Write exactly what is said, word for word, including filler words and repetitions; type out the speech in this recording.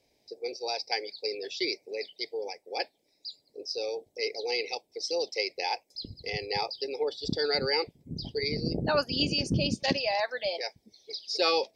So when's the last time you cleaned their sheath? The lady, people were like, what? And so they, Elaine helped facilitate that. And now, didn't the horse just turn right around pretty easily? That was the easiest case study I ever did. Yeah. So